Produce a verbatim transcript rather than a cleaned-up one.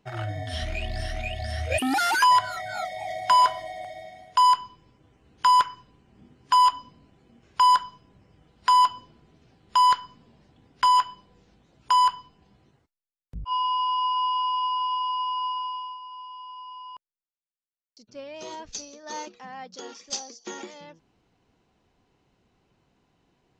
Today I feel like I just lost everything.